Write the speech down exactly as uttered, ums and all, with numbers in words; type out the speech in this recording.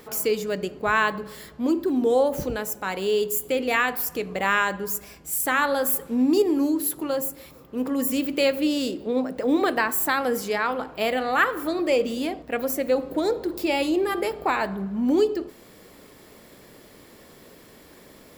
que seja o adequado, muito mofo nas paredes, telhados quebrados, salas minúsculas. Inclusive teve um, uma das salas de aula era lavanderia, para você ver o quanto que é inadequado, muito.